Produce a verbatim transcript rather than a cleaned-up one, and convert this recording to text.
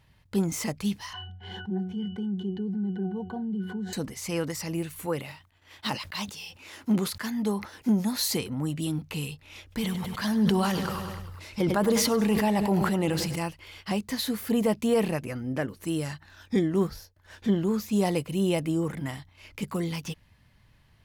pensativa. Una cierta inquietud me provoca un difuso deseo de salir fuera, a la calle, buscando no sé muy bien qué, pero buscando algo. El Padre Sol regala con generosidad a esta sufrida tierra de Andalucía luz, luz y alegría diurna que con la llegada